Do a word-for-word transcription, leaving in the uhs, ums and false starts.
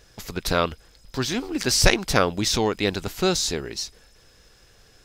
for the town, presumably the same town we saw at the end of the first series.